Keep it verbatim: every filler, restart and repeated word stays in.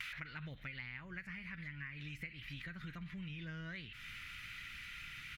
ระบบไปแล้วแล้วจะให้ทำยังไงรีเซ็ตอีกทีก็คือต้องพรุ่งนี้เลย